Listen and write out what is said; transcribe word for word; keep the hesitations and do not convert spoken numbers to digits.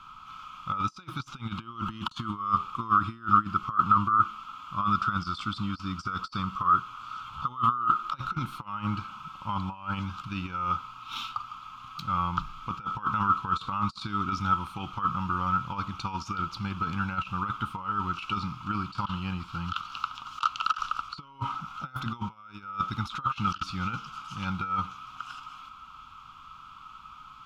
Uh, the safest thing to do would be to uh, go over here and read the part number on the transistors and use the exact same part. However, I couldn't find online the uh, um, what that part number corresponds to. It doesn't have a full part number on it. All I can tell is that it's made by International Rectifier, which doesn't really tell me anything. So I have to go by uh, the construction of this unit, and uh,